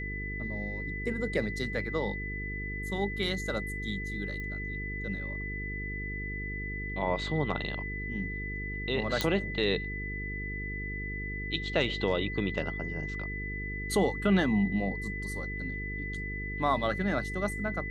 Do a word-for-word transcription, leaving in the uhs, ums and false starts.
あの、行ってる時はめっちゃ行ったけど、総計したら月いちぐらいって感じ去年は。ああ、そうなんや。うん。え、それって、行きたい人は行くみたいな感じなんですか？そう、去年もずっとそうやったね。まあまだ去年は人が少なかった。